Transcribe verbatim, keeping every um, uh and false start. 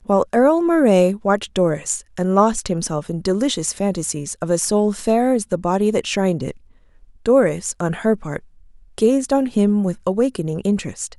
while Earl Moray watched Doris and lost himself in delicious fantasies of a soul fair as the body that shrined it, Doris, on her part, gazed on him with awakening interest.